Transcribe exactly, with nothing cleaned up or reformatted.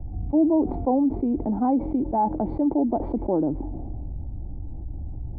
Full boat's foam seat and high seat back are simple but supportive.